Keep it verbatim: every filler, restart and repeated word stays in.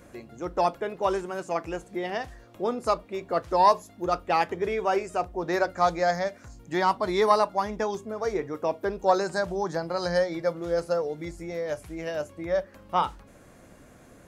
जो top ten college मैंने shortlist किए हैं उन सब की कट ऑफ्स पूरा कैटेगरी वाइज आपको दे रखा गया है। जो यहाँ पर ये वाला पॉइंट है उसमें वही है, जो टॉप टेन कॉलेज है वो जनरल है, ईडब्ल्यूएस है, ओबीसी है, एससी है, एसटी है। हाँ,